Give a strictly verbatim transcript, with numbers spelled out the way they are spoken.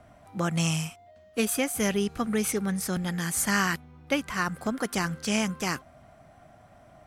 บ่แน่เอเชียเสรีพร้อมด้วยสื่อมวลชนนานาชาติได้ถามความกระจ่างแจ้งจาก